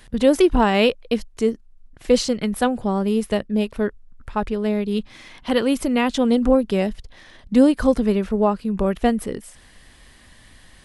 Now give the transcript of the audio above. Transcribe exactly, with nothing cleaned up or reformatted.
Josie Pye, if deficient in some qualities that make for popularity, had at least a natural and inborn gift, duly cultivated for walking board fences.